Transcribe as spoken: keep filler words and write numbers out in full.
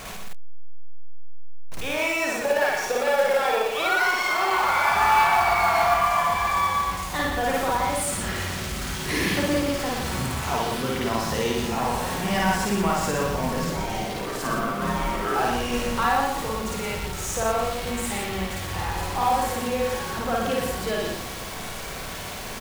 Is the next American Idol in? And butterflies. I was looking on stage and I was like, man, I see myself on this one. I mean, I was going to get so insanely bad. All this year, I'm going to get us a judge.